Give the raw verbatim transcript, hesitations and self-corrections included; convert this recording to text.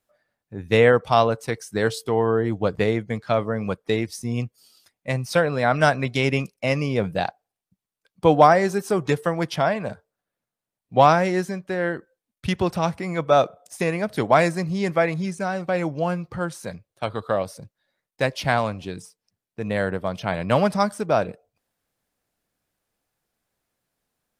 their politics, their story, what they've been covering, what they've seen. And certainly I'm not negating any of that. But why is it so different with China? Why isn't there people talking about standing up to it? Why isn't he inviting, he's not inviting one person, Tucker Carlson, that challenges the narrative on China. No one talks about it.